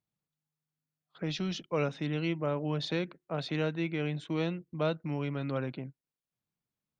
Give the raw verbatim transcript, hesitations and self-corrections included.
Jesus Olaziregi Baguesek hasieratik egin zuen bat mugimenduarekin.